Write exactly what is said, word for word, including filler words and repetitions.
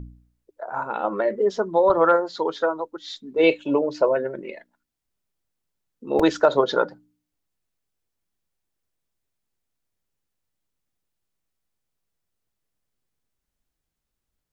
हाँ, मैं भी सब बोर हो रहा था, सोच रहा था कुछ देख लूं, समझ में नहीं आया। मूवीज का सोच रहा था।